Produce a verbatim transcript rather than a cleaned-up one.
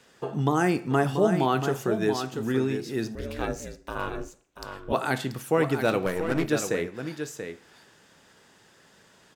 My my whole my, mantra my for whole this mantra really for this is because. Is because um, well, actually, before well, I give actually, that away, let me just say. Away, let me just say.